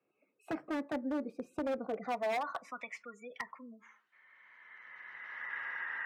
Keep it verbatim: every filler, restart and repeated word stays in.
Certains tableaux de ce célèbre graveur sont exposés à Koumou.